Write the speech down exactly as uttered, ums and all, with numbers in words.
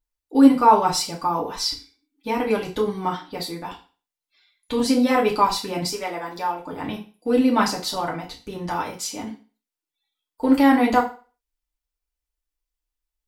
Uin kauas ja kauas. Järvi oli tumma ja syvä. Tunsin järvikasvien sivelevän jalkojani, kuin limaiset sormet pintaa etsien. Kun käännyin tak...